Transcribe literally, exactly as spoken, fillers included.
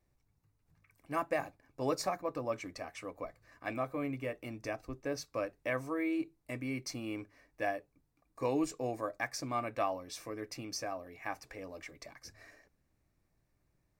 Not bad. But let's talk about the luxury tax real quick. I'm not going to get in depth with this, but every N B A team that goes over X amount of dollars for their team salary have to pay a luxury tax.